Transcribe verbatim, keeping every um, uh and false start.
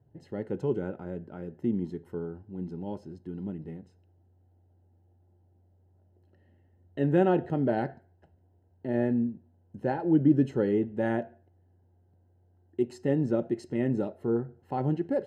That's right. 'Cause I told you I, I had I had theme music for Wins and Losses, doing the money dance. And then I'd come back, and that would be the trade that extends up, expands up for five hundred pips.